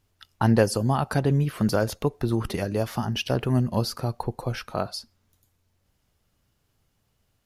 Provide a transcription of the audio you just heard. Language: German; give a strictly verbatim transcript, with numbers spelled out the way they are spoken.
An der Sommerakademie von Salzburg besuchte er Lehrveranstaltungen Oskar Kokoschkas.